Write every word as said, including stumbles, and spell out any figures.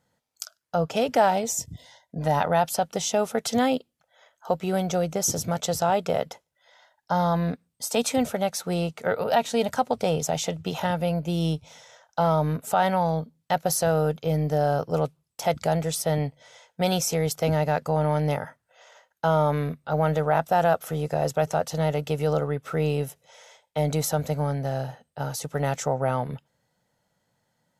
Okay, guys, that wraps up the show for tonight. Hope you enjoyed this as much as I did. Um, stay tuned for next week, or actually in a couple days, I should be having the um, final episode in the little Ted Gunderson mini-series thing I got going on there. Um, I wanted to wrap that up for you guys, but I thought tonight I'd give you a little reprieve and do something on the uh, supernatural realm.